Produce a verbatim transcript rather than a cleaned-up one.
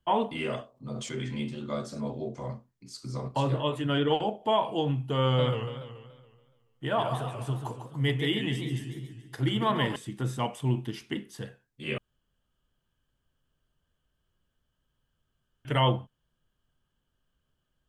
Alt, Ja, natürlich niedriger als in Europa. Insgesamt, als, ja. als in Europa und äh, ja, also, also Medellin ist, ist klimamäßig, das ist absolute Spitze. Ja. Grau.